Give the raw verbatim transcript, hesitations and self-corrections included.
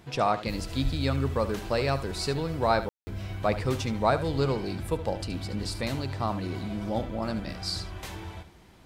Jock and his geeky younger brother play out their sibling rivalry by coaching rival Little League football teams in this family comedy that you won't want to miss.